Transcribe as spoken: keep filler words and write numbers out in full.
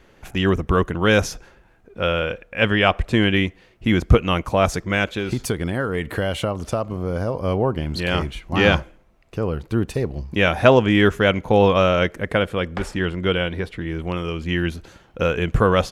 the year with a broken wrist. Uh, every opportunity he was putting on classic matches. He took an air raid crash off the top of a hell, uh, War Games yeah. cage. Wow. Yeah. Killer. Through a table. Yeah, hell of a year for Adam Cole. Uh, I, I kind of feel like this year is going to go down in history as one of those years uh, in pro wrestling